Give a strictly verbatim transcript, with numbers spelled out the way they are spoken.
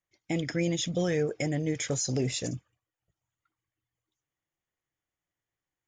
and greenish blue in a neutral solution.